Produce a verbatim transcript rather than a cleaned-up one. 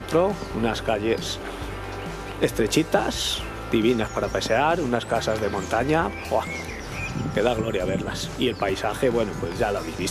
Unas calles estrechitas, divinas para pasear, unas casas de montaña, ¡buah!, que da gloria verlas. Y el paisaje, bueno, pues ya lo habéis visto.